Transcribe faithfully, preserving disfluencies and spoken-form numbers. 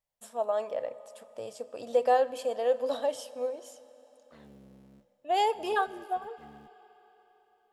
falan gerekti. Çok değişik. Bu illegal bir şeylere bulaşmış. Ve bir anda